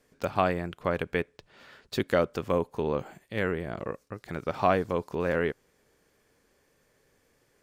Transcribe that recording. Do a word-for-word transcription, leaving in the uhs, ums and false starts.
the high end quite a bit, took out the vocal area or, or kind of the high vocal area.